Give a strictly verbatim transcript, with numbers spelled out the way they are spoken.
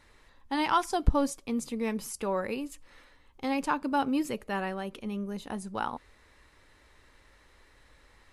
And I also post Instagram stories, and I talk about music that I like in English as well.